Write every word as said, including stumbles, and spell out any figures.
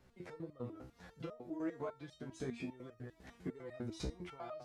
Come among them. Don't worry what dispensation you live in. You're going to have the same trials